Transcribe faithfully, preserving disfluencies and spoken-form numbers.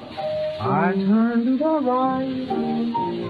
I turn to the right.